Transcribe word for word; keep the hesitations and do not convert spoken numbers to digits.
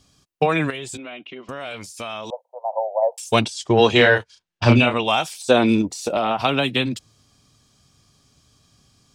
Born and raised in Vancouver. I've uh, lived here my whole life. Went to school here. Have never left. And uh, how did I get into